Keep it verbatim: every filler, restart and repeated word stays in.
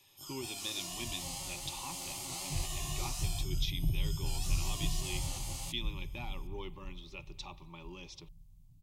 who are the men and women that taught them and, and got them to achieve their goals. And obviously, feeling like that, Roy Burns was at the top of my list of